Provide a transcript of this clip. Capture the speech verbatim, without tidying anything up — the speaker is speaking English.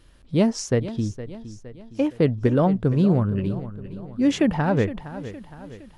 Yes, said he. If it belonged to me only, you should have it.